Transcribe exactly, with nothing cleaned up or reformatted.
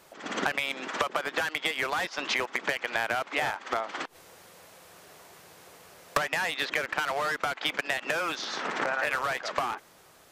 I mean, but by the time you get your license, you'll be picking that up, yeah. No. Right now, you just got to kind of worry about keeping that nose in the right spot.